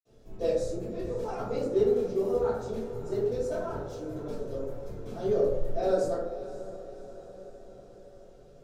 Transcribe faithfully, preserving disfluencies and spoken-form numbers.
É, sim, teve um parabéns dele no jogo latim, dizendo que esse é latim, né? Aí, ó, ela está.